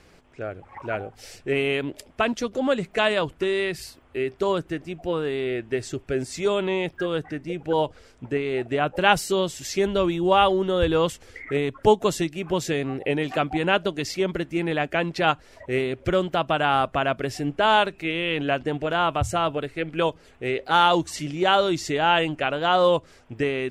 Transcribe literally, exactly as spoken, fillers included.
Claro, claro. Eh, Pancho, ¿cómo les cae a ustedes eh, todo este tipo de, de suspensiones, todo este tipo de, de atrasos, siendo Biguá uno de los eh, pocos equipos en, en el campeonato que siempre tiene la cancha eh, pronta para, para presentar, que en la temporada pasada, por ejemplo, eh, ha auxiliado y se ha encargado de